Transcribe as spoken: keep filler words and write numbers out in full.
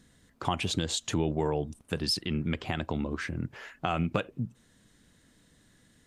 consciousness to a world that is in mechanical motion. Um, but